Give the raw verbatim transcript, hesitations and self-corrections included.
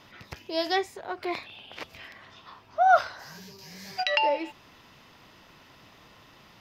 Ya guys, oke. Okay. Huh. Guys.